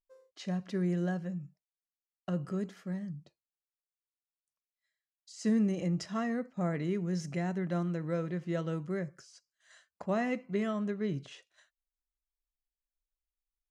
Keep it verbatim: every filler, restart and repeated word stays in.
Chapter eleven. A Good Friend. Soon the entire party was gathered on the road of yellow bricks, quiet beyond the reach